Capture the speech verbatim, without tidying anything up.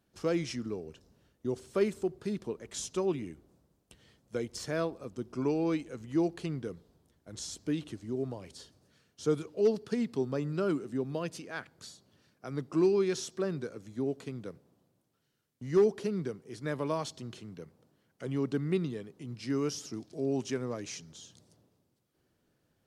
Praise you, Lord. Your faithful people extol you. They tell of the glory of your kingdom and speak of your might, so that all people may know of your mighty acts and the glorious splendor of your kingdom. Your kingdom is an everlasting kingdom, and your dominion endures through all generations.